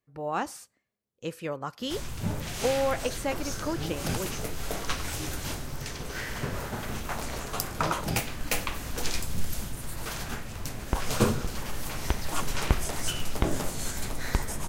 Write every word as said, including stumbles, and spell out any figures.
boss, if you're lucky, or executive coaching, which